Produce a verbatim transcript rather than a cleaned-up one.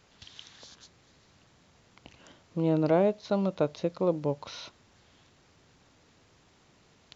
мне нравятся мотоциклы бокс